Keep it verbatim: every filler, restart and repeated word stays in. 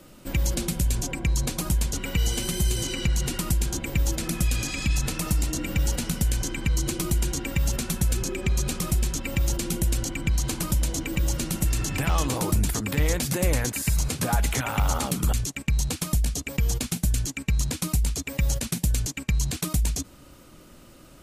Downloading from dance dance dot com.